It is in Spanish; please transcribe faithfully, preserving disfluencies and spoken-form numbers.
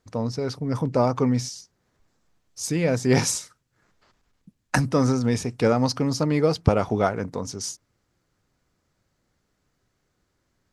Entonces me juntaba con mis... Sí, así es. Entonces me dice, quedamos con unos amigos para jugar. Entonces